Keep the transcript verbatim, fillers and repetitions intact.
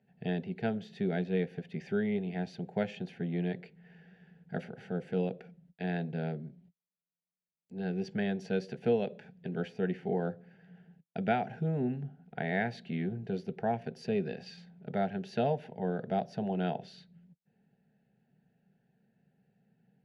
And he comes to Isaiah fifty-three, and he has some questions for eunuch, or for, for Philip. And um, this man says to Philip in verse thirty-four, "About whom, I ask you, does the prophet say this? About himself or about someone else?"